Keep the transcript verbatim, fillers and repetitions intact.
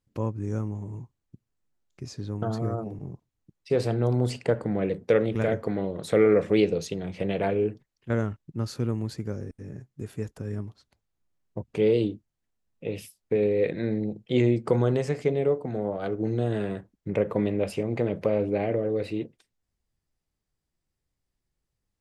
pop, digamos, qué sé yo, música Ah, como, sí, o sea, no música como electrónica, claro, como solo los ruidos, sino en general. claro, no solo música de, de fiesta, digamos. Ok. Este, mm, y como en ese género, como alguna recomendación que me puedas dar o algo así.